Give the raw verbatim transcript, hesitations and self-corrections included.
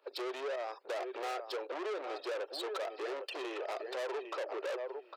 Najeriya da na jamhuriyar Nijar suka yanke a taruka guda